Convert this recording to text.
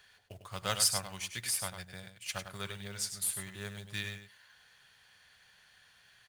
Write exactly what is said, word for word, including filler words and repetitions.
O kadar sarhoştu ki sahnede şarkıların yarısını söyleyemedi.